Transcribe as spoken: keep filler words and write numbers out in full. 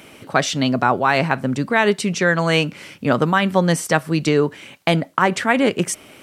questioning about why I have them do gratitude journaling, you know, the mindfulness stuff we do. And I try to explain